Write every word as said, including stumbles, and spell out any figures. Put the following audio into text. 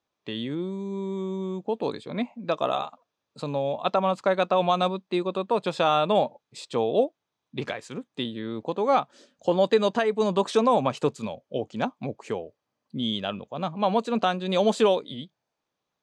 ていうことでしょうね。だからその頭の使い方を学ぶっていうことと著者の主張を理解するっていうことがこの手のタイプの読書のまあ一つの大きな目標になるのかな。まあもちろん単純に面白い